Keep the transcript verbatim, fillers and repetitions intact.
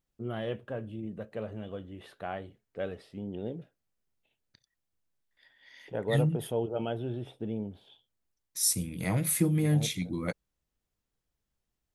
Na época de, daquelas negócio de Sky, Telecine, lembra? Que É agora o um- pessoal usa mais os streams. sim, é um filme Na época. antigo.